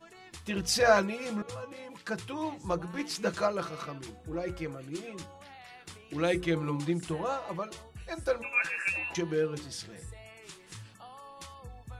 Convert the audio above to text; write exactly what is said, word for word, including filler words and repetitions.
תרצה עניים, לא עניים, כתוב מגבית צדקה לחכמים. אולי כי הם עניים, אולי כי הם לומדים תורה, אבל הם תלמידים שבארץ ישראל.